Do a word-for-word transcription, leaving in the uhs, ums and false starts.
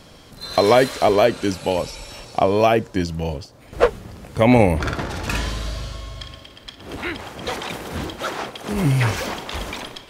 I like I like this boss. I like this boss. Come on.